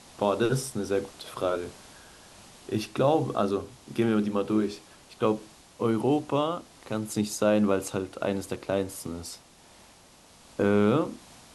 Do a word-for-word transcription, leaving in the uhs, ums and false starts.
Boah, das ist eine sehr gute Frage. Ich glaube, also gehen wir die mal durch. Ich glaube, Europa kann es nicht sein, weil es halt eines der kleinsten ist. Äh,